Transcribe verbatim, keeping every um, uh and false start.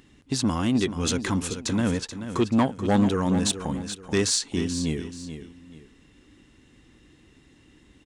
His mind, it was a comfort to know it, could not wander on this point. This he knew.